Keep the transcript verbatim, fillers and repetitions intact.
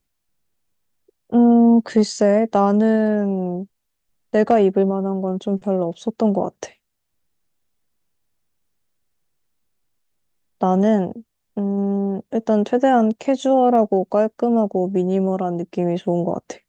음, 글쎄, 나는 내가 입을 만한 건 좀 별로 없었던 것 같아. 나는, 음, 일단 최대한 캐주얼하고 깔끔하고 미니멀한 느낌이 좋은 것 같아.